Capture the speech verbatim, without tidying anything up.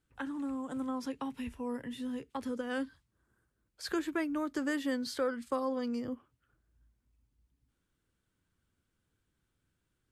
I don't know. And then I was like, I'll pay for it. And she's like, I'll tell Dad. Scotiabank North Division started following you.